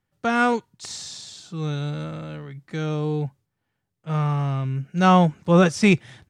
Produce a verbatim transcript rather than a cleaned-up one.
about, uh, there we go. Um, no, well, let's see.